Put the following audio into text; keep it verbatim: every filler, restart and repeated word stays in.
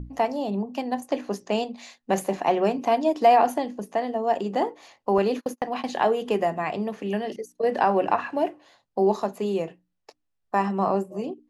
تانية، يعني ممكن نفس الفستان بس في ألوان تانية تلاقي أصلا الفستان اللي هو ايه ده، هو ليه الفستان وحش قوي كده مع انه في اللون الأسود أو الأحمر هو خطير. فاهمة قصدي؟